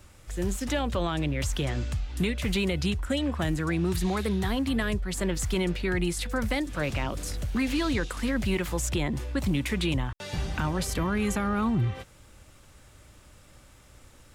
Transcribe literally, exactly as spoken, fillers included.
that don't belong in your skin. Neutrogena Deep Clean Cleanser removes more than ninety-nine percent of skin impurities to prevent breakouts. Reveal your clear, beautiful skin with Neutrogena. Our story is our own.